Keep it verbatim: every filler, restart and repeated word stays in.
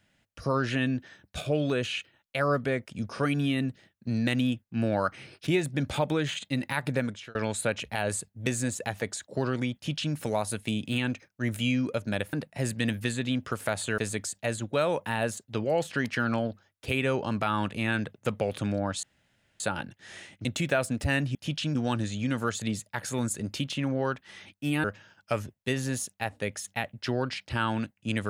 Persian, Polish, Arabic, Ukrainian, many more. He has been published in academic journals such as Business Ethics Quarterly, Teaching Philosophy, and Review of Metaphysics, has been a visiting professor of physics, as well as the Wall Street Journal, Cato Unbound, and the Baltimore Sun. In two thousand ten, he teaching won his university's Excellence in Teaching Award and of Business Ethics at Georgetown University.